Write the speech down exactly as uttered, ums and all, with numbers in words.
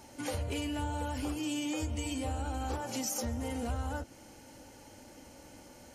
इलाही दिया जिसने ला